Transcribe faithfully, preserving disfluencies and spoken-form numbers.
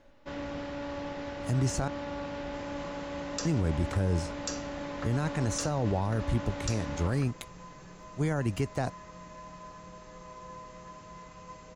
And besides, anyway, because you're not going to sell water people can't drink. We already get that